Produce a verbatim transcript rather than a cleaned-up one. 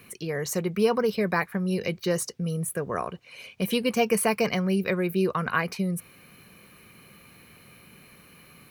ears. So to be able to hear back from you, it just means the world. If you could take a second and leave a review on iTunes,